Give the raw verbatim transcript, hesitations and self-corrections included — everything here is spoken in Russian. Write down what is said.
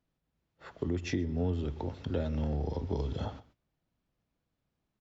включи музыку для нового года